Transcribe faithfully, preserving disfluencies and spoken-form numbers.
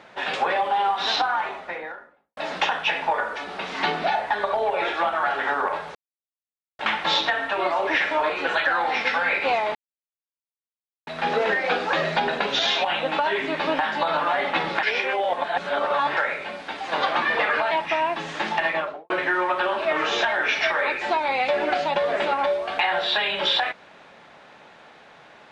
Well, now, side fair, touch a quarter, and the boys run around the girl. Step to an ocean wave in the girl's tray. Swing through that mother right, show that another tray. Everybody, and I got a boy and a girl in the middle of the center's tray. I'm sorry, I couldn't shut this off. And the same sex.